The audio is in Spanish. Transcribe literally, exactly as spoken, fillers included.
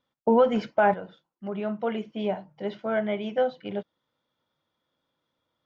Hubo disparos, murió un policía, tres fueron heridos y los